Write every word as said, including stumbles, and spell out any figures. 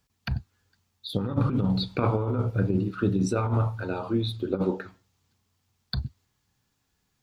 Son imprudente parole avait livré des armes à la ruse de l'avocat.